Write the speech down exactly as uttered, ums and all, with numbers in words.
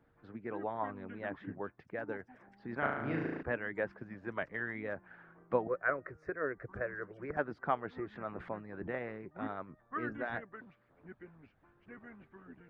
we get along and we actually work together. So he's not he's a competitor, I guess, because he's in my area. But what I don't consider a competitor, but we had this conversation on the phone the other day, um, is that